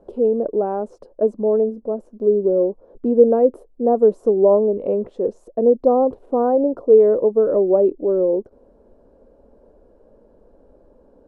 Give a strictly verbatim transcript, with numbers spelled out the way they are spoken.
came at last, as mornings blessedly will be the nights never so long and anxious, and it dawned fine and clear over a white world.